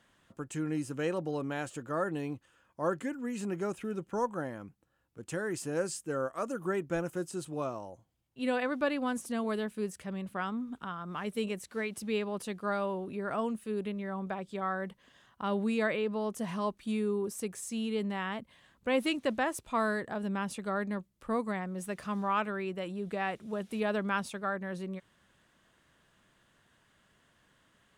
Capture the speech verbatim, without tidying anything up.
Opportunities available in Master Gardening are a good reason to go through the program, but Terry says there are other great benefits as well. You know, everybody wants to know where their food's coming from. Um, I think it's great to be able to grow your own food in your own backyard. Uh, we are able to help you succeed in that. But I think the best part of the Master Gardener program is the camaraderie that you get with the other Master Gardeners in your